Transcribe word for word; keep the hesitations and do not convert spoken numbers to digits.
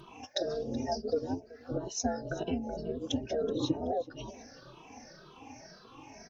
turaminagura ugasanga inkoni y'urudodo ziraguye